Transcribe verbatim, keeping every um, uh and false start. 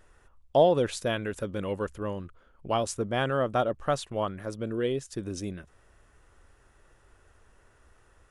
All their standards have been overthrown, whilst the banner of that oppressed one has been raised to the zenith.